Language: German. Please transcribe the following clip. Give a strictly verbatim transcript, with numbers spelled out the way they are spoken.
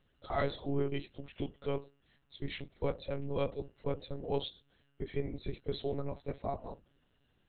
Karlsruhe Richtung Stuttgart. Zwischen Pforzheim Nord und Pforzheim Ost befinden sich Personen auf der Fahrbahn.